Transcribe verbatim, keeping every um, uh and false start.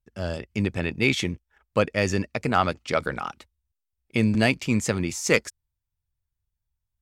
uh, independent nation, but as an economic juggernaut. In nineteen seventy-six,